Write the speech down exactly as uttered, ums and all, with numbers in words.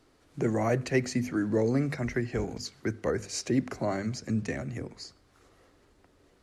The ride takes you through rolling country hills with both steep climbs and downhills.